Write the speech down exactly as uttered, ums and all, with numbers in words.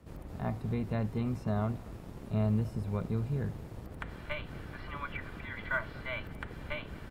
Activate that ding sound, and this is what you'll hear.